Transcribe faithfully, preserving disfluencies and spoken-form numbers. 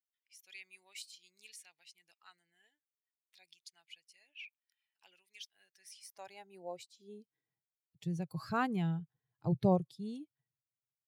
historię miłości Nilsa właśnie do Anny, tragiczna przecież, ale również to jest historia miłości czy zakochania autorki